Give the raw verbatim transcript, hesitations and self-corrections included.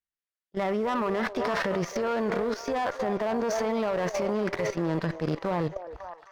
La vida monástica floreció en Rusia centrándose en la oración y el crecimiento espiritual.